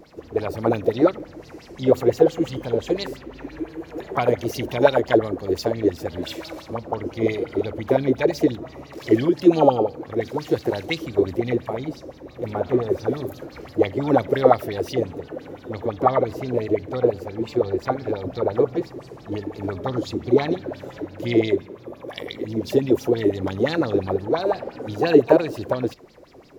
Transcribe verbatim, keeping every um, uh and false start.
de la semana anterior y ofrecer sus instalaciones para que se instalara acá el banco de sangre y el servicio, ¿no? Porque el hospital militar es el, el último recurso estratégico que tiene el país en materia de salud. Y aquí hubo una prueba fehaciente. Nos contaba recién la directora del servicio de sangre, la doctora López, y el, el doctor Cipriani, que el incendio fue de mañana o de madrugada y ya de tarde se estaban